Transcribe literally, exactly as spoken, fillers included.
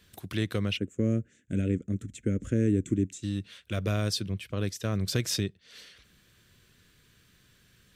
couplé comme à chaque fois. Elle arrive un tout petit peu après. Il y a tous les petits, la basse dont tu parlais, et cetera. Donc c'est vrai que c'est